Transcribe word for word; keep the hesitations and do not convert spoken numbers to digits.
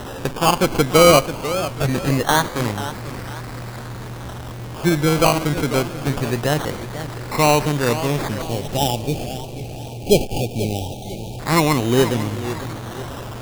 the profits would go up in, in the afternoon. Who goes off into the into the desert, crawls under a bush and says, God, this, this takes me out. I don't want to live in